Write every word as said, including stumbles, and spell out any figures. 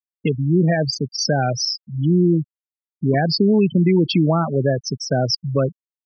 if you have success, you you absolutely can do what you want with that success, but